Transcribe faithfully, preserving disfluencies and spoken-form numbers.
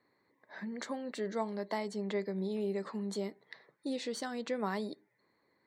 横冲直撞地带进这个迷离的空间，意识像一只蚂蚁。